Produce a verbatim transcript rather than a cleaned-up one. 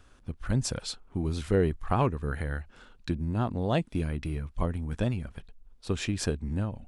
The princess, who was very proud of her hair, did not like the idea of parting with any of it, so she said no.